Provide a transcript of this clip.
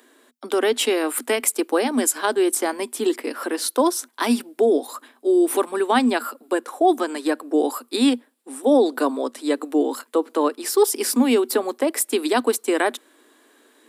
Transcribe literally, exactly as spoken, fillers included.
До речі, в тексті поеми згадується не тільки Христос, а й Бог у формулюваннях Бетховен як Бог і Волгамот як Бог. Тобто Ісус існує у цьому тексті в якості радше